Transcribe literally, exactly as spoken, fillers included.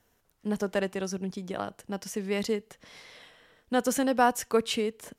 na to tady ty rozhodnutí dělat, na to si věřit, na to se nebát skočit